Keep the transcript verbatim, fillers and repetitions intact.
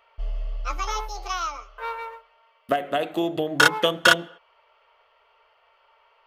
Eu falei assim pra ela. Vai, vai com o bumbum tam tam.